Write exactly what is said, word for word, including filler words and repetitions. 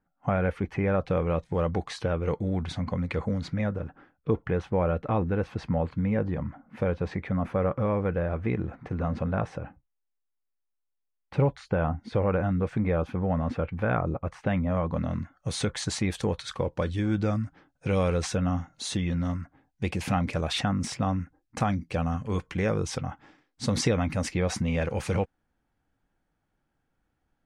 har jag reflekterat över att våra bokstäver och ord som kommunikationsmedel upplevs vara ett alldeles för smalt medium för att jag ska kunna föra över det jag vill till den som läser. Trots det så har det ändå fungerat förvånansvärt väl att stänga ögonen och successivt återskapa ljuden, rörelserna, synen, vilket framkallar känslan, tankarna och upplevelserna som sedan kan skrivas ner och förhoppningsvis